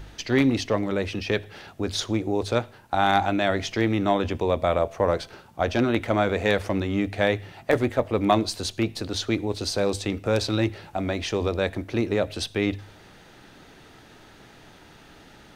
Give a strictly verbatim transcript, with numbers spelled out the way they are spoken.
Extremely strong relationship with Sweetwater, uh, and they're extremely knowledgeable about our products. I generally come over here from the U K every couple of months to speak to the Sweetwater sales team personally and make sure that they're completely up to speed.